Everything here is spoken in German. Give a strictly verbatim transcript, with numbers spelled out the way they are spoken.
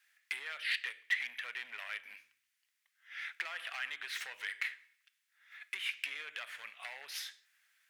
Er steckt hinter dem Leiden. Gleich einiges vorweg. Ich gehe davon aus,